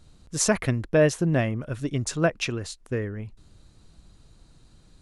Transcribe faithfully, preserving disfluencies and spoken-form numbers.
The second bears the name of the intellectualist theory.